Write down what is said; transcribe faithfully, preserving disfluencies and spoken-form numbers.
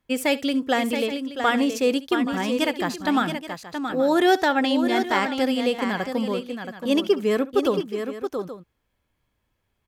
Recycling പ്ലാന്റിലെ പണി ശരിക്കും ഭയങ്കര കഷ്ടമാണ്. ഓരോ തവണയും ഞാൻ ഫാക്ടറിയിലേക്ക് നടക്കുമ്പോൾ എനിക്ക് വെറുപ്പ് തോന്നും.